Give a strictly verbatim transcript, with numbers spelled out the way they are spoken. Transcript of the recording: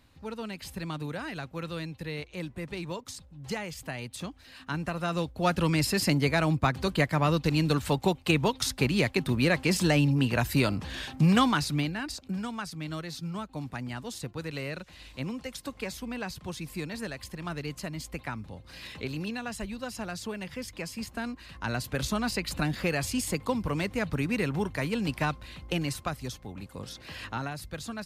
acuerdo en Extremadura, el acuerdo entre el P P y Vox ya está hecho. Han tardado cuatro meses en llegar a un pacto que ha acabado teniendo el foco que Vox quería que tuviera, que es la inmigración. No más menas, no más menores no acompañados, se puede leer en un texto que asume las posiciones de la extrema derecha en este campo. Elimina las ayudas a las O N Ges que asistan a las personas extranjeras y se compromete a prohibir el burka y el niqab en espacios públicos. A las personas